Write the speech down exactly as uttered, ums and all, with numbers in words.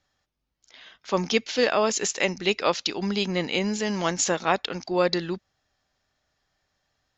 Vom Gipfel aus ist ein Blick auf die umliegenden Inseln Montserrat und Guadeloupe.